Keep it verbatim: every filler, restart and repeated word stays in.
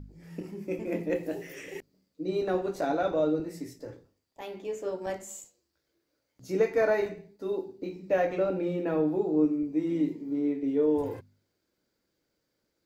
నీ నవ్వు చాలా బాగుంది sister. Thank you so much. జీలకర్ర ఇత్తు టిక్ టాక్ లో నీ నవ్వు ఉంది వీడియో.